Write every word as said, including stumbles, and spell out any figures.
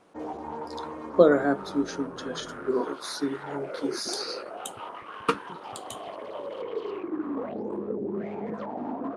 Perhaps we should just go see monkeys.